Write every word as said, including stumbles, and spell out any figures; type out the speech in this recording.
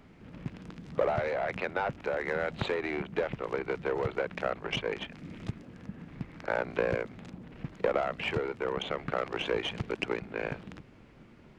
But I, I cannot, I cannot say to you definitely that there was that conversation. And uh, yet I'm sure that there was some conversation between uh,